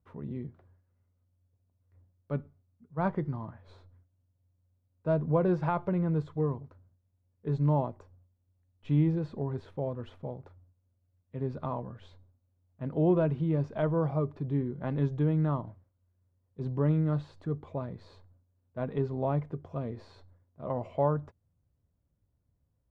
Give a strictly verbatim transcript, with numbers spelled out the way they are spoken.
for you. But recognize that what is happening in this world is not Jesus or his Father's fault. It is ours. And all that he has ever hoped to do and is doing now is bringing us to a place that is like the place that our heart